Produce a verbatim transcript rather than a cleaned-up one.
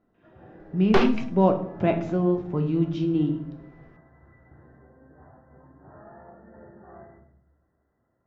Mavis bought Pretzel for Eugenie.